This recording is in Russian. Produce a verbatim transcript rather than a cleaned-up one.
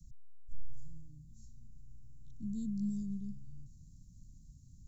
боб марли